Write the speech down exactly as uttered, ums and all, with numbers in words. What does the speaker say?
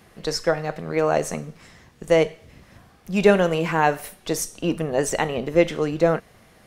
just growing up and realizing that you don't only have, just even as any individual, you don't